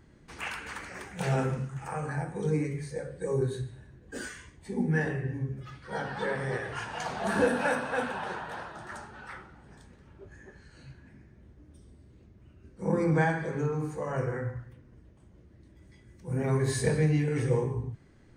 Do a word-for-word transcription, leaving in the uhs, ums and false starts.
Um, I'll happily accept those two men who clapped their hands. Going back a little farther, when I was seven years old,